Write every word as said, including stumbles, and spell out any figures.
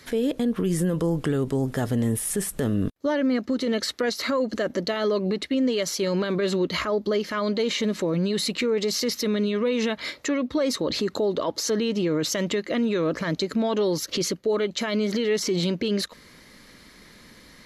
fair and reasonable global governance system. Vladimir Putin expressed hope that the dialogue between the S C O members would help lay foundation for a new security system in Eurasia to replace what he called obsolete Eurocentric and Euro-Atlantic models. He supported Chinese leader Xi Jinping's